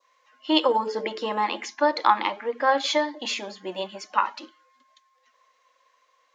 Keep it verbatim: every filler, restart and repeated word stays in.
He also became an expert on agriculture issues within his party.